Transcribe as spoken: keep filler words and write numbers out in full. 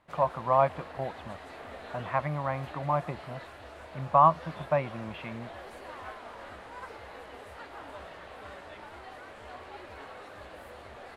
o'clock arrived at Portsmouth, and having arranged all my business, embarked at the bathing machine.